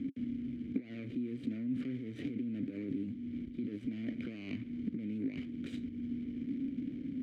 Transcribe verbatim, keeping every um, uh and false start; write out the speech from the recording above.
While he is known for his hitting ability, he does not draw many walks.